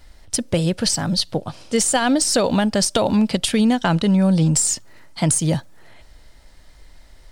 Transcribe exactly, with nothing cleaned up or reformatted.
Tilbage på samme spor. Det samme så man, da stormen Katrina ramte New Orleans. Han siger,